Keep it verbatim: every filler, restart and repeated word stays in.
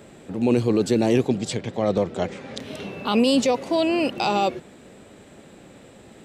মনে হলো যে না এরকম কিছু একটা করা দরকার? আমি যখন